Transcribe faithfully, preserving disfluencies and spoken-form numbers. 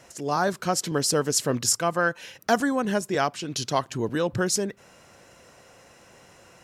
live customer service from Discover. Everyone has the option to talk to a real person.